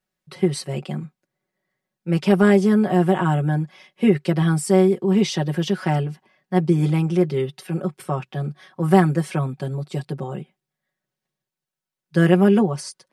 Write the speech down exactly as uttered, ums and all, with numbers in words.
husväggen. Med kavajen över armen hukade han sig och hyschade för sig själv när bilen gled ut från uppfarten och vände fronten mot Göteborg. Dörren var låst